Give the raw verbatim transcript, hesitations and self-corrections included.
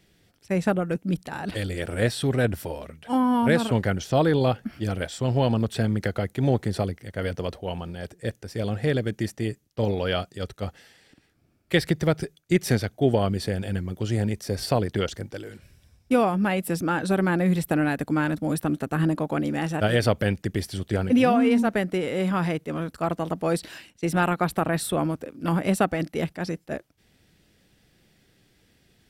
Se ei sano nyt mitään. Eli Ressu Redford. Oh, Ressu on käynyt salilla ja Ressu on huomannut sen, mikä kaikki muutkin salikävijät ovat huomanneet, että siellä on helvetisti tolloja, jotka keskittyvät itsensä kuvaamiseen enemmän kuin siihen itse salityöskentelyyn. Joo, mä itse asiassa, mä, sorry, mä en yhdistänyt näitä, kun mä en nyt muistanut tätä hänen koko nimeensä. Tämä Esa Pentti pisti sut ihan... Joo, Esa Pentti ihan heitti mut kartalta pois. Siis mä rakastan Ressua, mutta no Esa Pentti ehkä sitten...